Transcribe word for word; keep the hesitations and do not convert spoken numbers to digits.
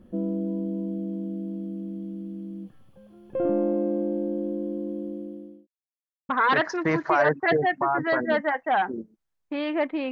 भारत में पूछ लिया। अच्छा अच्छा अच्छा अच्छा अच्छा अच्छा, ठीक है ठीक